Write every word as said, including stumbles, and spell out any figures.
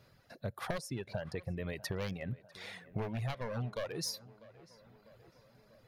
across the Atlantic and the Mediterranean, where we have our own goddess,